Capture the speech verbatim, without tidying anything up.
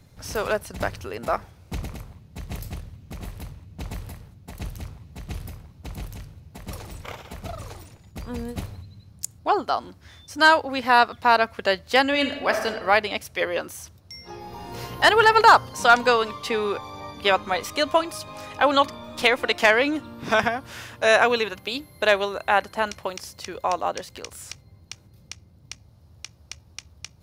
So let's head back to Linda. Mm. Well done. So now we have a paddock with a genuine Western riding experience. And we leveled up, so I'm going to give out my skill points. I will not care for the carrying. uh, I will leave that be, but I will add ten points to all other skills.